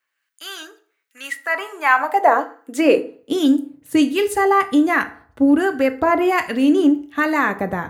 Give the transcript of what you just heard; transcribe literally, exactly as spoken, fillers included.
ᱤᱧ ᱱᱤᱥᱛᱟᱹᱨᱤᱧ ᱧᱟᱢ ᱟᱠᱟᱫᱟ ᱡᱮ ᱤᱧ ᱥᱤᱜᱤᱞ ᱥᱟᱞᱟᱜ ᱤᱧᱟᱹᱜ ᱯᱩᱨᱟᱹ ᱵᱮᱯᱟᱨ ᱨᱮᱭᱟᱜ ᱨᱤᱱᱤᱧ ᱦᱟᱞᱟ ᱟᱠᱟᱫᱟ ᱾